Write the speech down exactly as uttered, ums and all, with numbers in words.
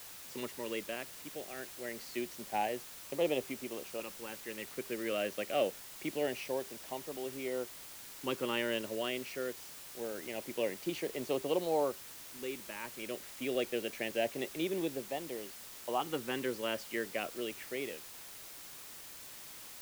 so much more laid back. People aren't wearing suits and ties. There might have been a few people that showed up last year and they quickly realized, like, oh, people are in shorts and comfortable here. Michael and I are in Hawaiian shirts, where, you know, people are in t-shirts, and so it's a little more laid back and you don't feel like there's a transaction. And even with the vendors, a lot of the vendors last year got really creative.